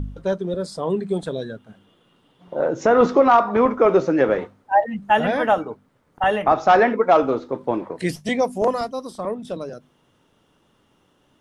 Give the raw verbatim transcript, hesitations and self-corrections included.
है तो मेरा साउंड क्यों चला जाता है? सर उसको ना आप म्यूट कर दो संजय भाई, साइलेंट साइलेंट पे डाल दो, साइलेंट आप साइलेंट पे डाल दो उसको, फोन को। किसी का फोन आता तो साउंड चला जाता।